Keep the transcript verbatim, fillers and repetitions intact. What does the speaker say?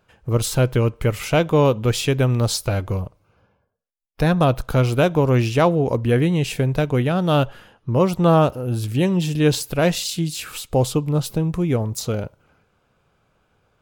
wersety od pierwszego do siedemnastego. Temat każdego rozdziału Objawienia Świętego Jana można zwięźle streścić w sposób następujący.